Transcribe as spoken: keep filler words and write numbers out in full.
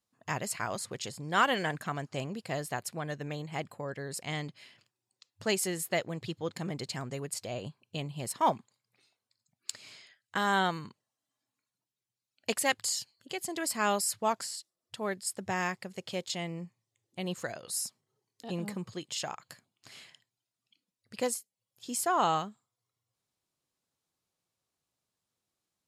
at his house, which is not an uncommon thing because that's one of the main headquarters and places that when people would come into town, they would stay in his home. Um, except he gets into his house, walks towards the back of the kitchen, and he froze Uh-oh. in complete shock. Because he saw